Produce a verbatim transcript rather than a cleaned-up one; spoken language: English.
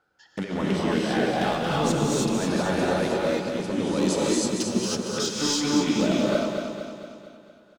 And they want to hear that. So this time that I like the noises extremely well.